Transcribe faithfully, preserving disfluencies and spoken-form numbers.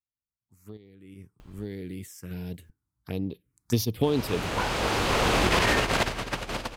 really, really sad and disappointed.